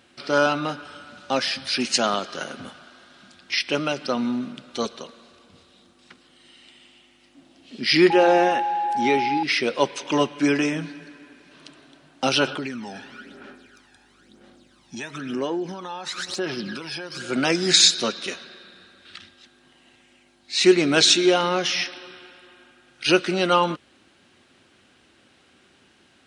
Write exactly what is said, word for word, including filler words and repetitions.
až třicátém. Čteme tam toto. Židé Ježíše obklopili a řekli mu, jak dlouho nás chceš držet v nejistotě? Jsi-li Mesiáš, řekni nám.